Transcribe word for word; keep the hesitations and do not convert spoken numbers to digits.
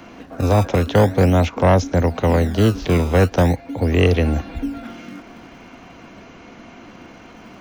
Завтра теплый, наш классный руководитель в этом уверен.